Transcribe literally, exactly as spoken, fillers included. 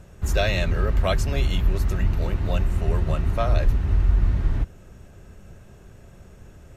Its diameter approximately equals three point one four one five.